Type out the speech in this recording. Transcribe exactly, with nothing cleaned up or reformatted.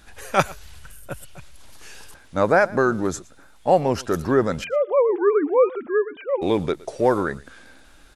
Now that bird was almost a driven, a little bit quartering.